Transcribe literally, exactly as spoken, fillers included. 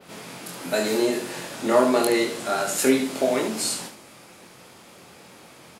But you need normally uh, three points